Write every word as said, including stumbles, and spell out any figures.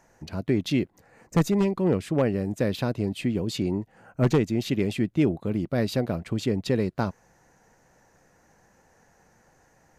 警察对峙。在今天共有数万人在沙田区游行，而这已经是连续第五个礼拜香港出现这类大